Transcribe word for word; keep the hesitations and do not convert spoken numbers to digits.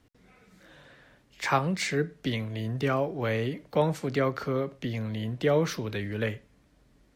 长齿柄鳞鲷为光腹鲷科柄鳞鲷属的鱼类。